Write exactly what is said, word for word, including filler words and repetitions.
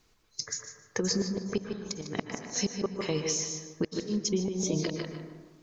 There was an impediment at the table case, which seemed to be missing.